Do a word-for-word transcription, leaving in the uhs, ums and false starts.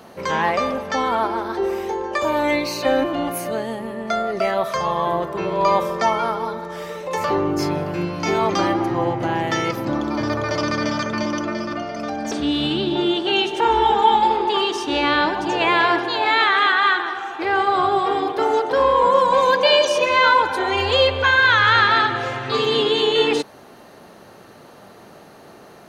开花半生存了好多花，藏进了满头白发。其中的小脚丫，肉嘟嘟的小嘴巴。